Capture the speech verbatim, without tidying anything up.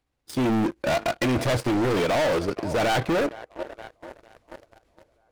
seen uh, any testing really at all. Is, is that accurate?